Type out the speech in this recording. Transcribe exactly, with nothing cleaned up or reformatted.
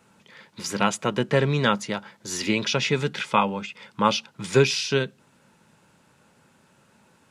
Wzrasta determinacja, zwiększa się wytrwałość, masz wyższy